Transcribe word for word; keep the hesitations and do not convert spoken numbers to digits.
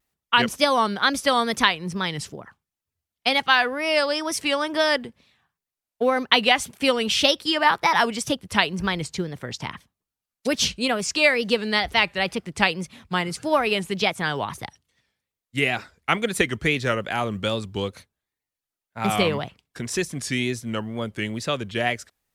I'm yep. still on I'm still on the Titans minus four. And if I really was feeling good, or I guess feeling shaky about that, I would just take the Titans minus two in the first half. Which, you know, is scary given that fact that I took the Titans minus four against the Jets and I lost that. Yeah, I'm going to take a page out of Alan Bell's book. Um, and stay away. Consistency is the number one thing. We saw the Jags